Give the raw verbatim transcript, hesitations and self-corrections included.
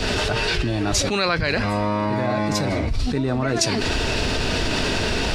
Main আছে। কোন এলাকা এটা? এটা ইছামতি, তেলিয়ামরা ইছামতি।